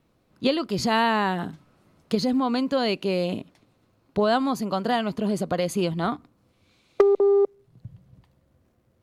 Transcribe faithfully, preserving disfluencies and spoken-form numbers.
Y algo que ya, que ya es momento de que podamos encontrar a nuestros desaparecidos, ¿no?